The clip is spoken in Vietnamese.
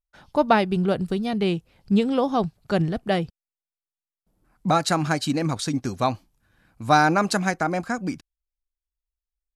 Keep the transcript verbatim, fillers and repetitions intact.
Có bài bình luận với nhan đề Những lỗ hổng cần lấp đầy. ba trăm hai mươi chín em học sinh tử vong và năm trăm hai mươi tám em khác bị